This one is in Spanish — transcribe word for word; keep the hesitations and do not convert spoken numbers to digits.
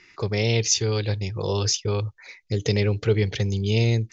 comercio, los negocios, el tener un propio emprendimiento.